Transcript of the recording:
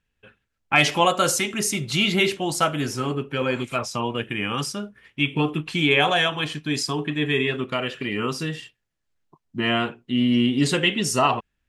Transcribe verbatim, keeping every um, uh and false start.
A escola está sempre se desresponsabilizando pela educação da criança, enquanto que ela é uma instituição que deveria educar as crianças, né? E isso é bem bizarro.